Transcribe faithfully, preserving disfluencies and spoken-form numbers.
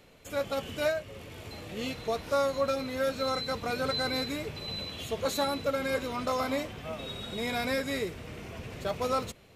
తప్పితే ఈ కొత్తగూడెం నియోజకవర్గ ప్రజలకు అనేది సుఖశాంతులు అనేది ఉండవని నేను అనేది చెప్పదలుచు